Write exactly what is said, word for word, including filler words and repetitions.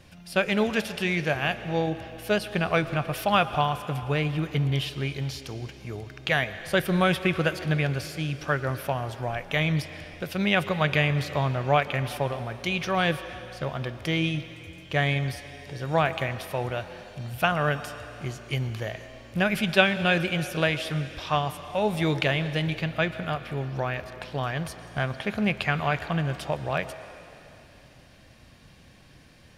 So in order to do that, well, first we're going to open up a file path of where you initially installed your game. So for most people, that's going to be under C Program Files Riot Games. But for me, I've got my games on a Riot Games folder on my D drive. So under D, Games, there's a Riot Games folder, and Valorant is in there. Now, if you don't know the installation path of your game, then you can open up your Riot client and click on the account icon in the top right.